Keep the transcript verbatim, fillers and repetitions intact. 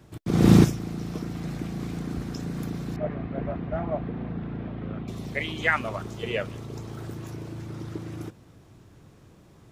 Криянова деревня.